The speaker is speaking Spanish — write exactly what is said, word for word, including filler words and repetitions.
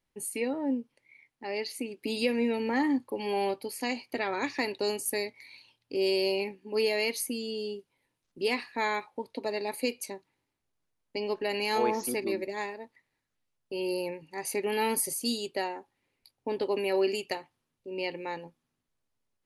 atención, a ver si pillo a mi mamá. Como tú sabes, trabaja, entonces eh, voy a ver si viaja justo para la fecha. Tengo Hoy planeado sí, tú- celebrar, eh, hacer una oncecita junto con mi abuelita y mi hermano.